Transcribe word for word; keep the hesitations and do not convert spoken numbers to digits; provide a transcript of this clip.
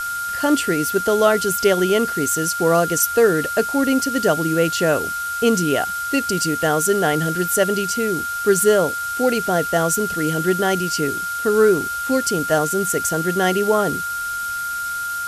Countries with the largest daily increases for August third, according to the W H O. India, fifty-two thousand nine hundred seventy-two. Brazil, forty-five thousand three hundred ninety-two. Peru, fourteen thousand six hundred ninety-one.